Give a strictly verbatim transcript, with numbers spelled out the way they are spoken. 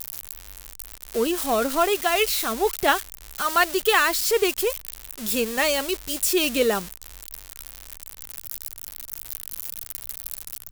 ওই হড়হড়ে গায়ের শামুকটা আমার দিকে আসছে দেখে ঘেন্নায় আমি পিছিয়ে গেলাম।